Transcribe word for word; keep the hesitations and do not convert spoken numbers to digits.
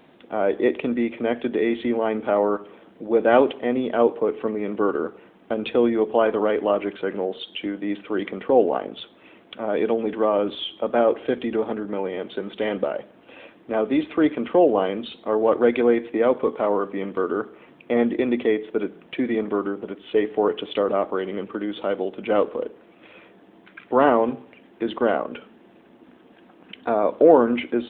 uh, it can be connected to A C line power without any output from the inverter until you apply the right logic signals to these three control lines. Uh, it only draws about fifty to one hundred milliamps in standby. Now, these three control lines are what regulates the output power of the inverter and indicates that it, to the inverter that it's safe for it to start operating and produce high voltage output. Brown is ground. Uh, orange is